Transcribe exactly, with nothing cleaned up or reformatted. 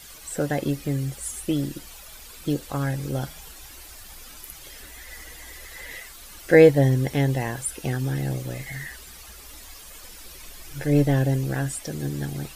so that you can see you are loved. Breathe in and ask, am I aware? Breathe out and rest in the knowing.